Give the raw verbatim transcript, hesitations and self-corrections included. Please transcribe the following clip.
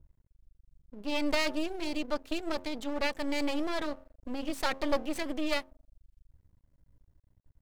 गेंदा गी मेरी बक्खी मते जोरै कन्नै नेईं मारो। मिगी सट्ट लग्गी सकदी ऐ।